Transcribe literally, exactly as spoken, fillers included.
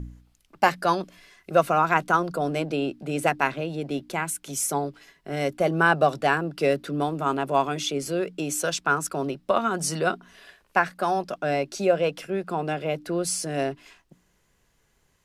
Par contre, il va falloir attendre qu'on ait des, des appareils et des casques qui sont euh, tellement abordables que tout le monde va en avoir un chez eux. Et ça, je pense qu'on n'est pas rendu là. Par contre, euh, qui aurait cru qu'on aurait tous euh,